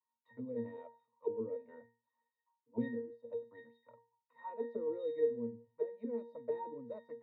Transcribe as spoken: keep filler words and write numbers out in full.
two and a half, over under, winners at the Breeders' Cup. God, that's a really good one. But you have some bad ones. That's a